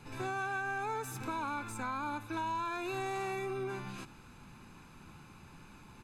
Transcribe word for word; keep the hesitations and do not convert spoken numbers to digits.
The sparks are flying.